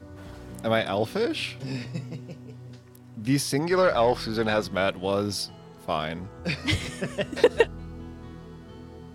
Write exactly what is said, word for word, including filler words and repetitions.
Am I elfish? The singular elf Susan has met was fine.